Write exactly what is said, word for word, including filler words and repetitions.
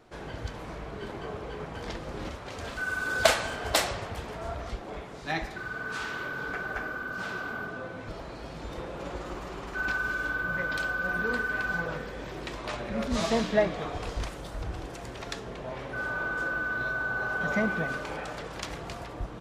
Next. This is the same plane. The same plane.